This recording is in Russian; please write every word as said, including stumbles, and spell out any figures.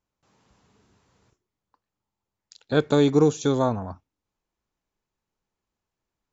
эту игру все заново